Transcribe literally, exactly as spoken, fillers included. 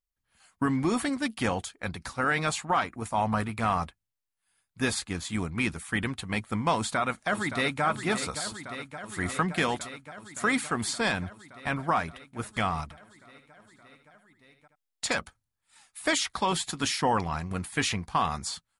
removing the guilt and declaring us right with Almighty God. This gives you and me the freedom to make the most out of every day God gives us, free from guilt, free from sin, and right with God. Tip: fish close to the shoreline when fishing ponds,